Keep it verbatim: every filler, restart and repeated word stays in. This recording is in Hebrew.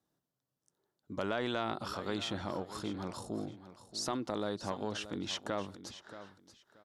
בלילה אחרי שהאורחים הלכו, שמת לה את הראש ונשכבת,